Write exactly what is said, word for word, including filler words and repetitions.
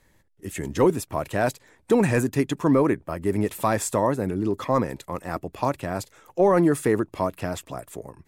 If you enjoy this podcast, don't hesitate to promote it by giving it five stars and a little comment on Apple Podcast or on your favorite podcast platform.